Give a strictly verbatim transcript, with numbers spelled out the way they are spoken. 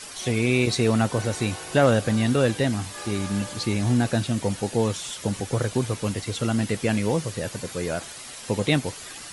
Sí, sí, una cosa así. Claro, dependiendo del tema. Si, si es una canción con pocos, con pocos recursos, ponte si es solamente piano y voz, o sea, eso te puede llevar poco tiempo.